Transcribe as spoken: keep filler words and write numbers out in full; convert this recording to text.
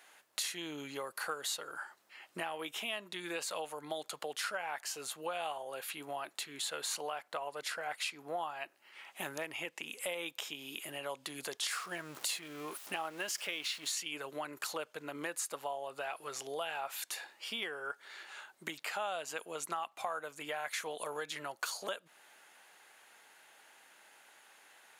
to your cursor. Now we can do this over multiple tracks as well if you want to, so select all the tracks you want and then hit the A key and it'll do the trim to. Now in this case you see the one clip in the midst of all of that was left here because it was not part of the actual original clip.